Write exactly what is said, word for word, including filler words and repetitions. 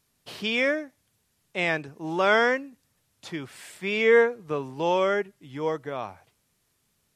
Hear and learn to fear the Lord your God.